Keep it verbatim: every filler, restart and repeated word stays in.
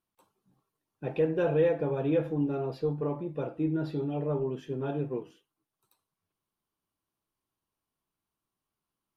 Aquest darrer acabaria fundant el seu propi Partit Nacional Revolucionari Rus.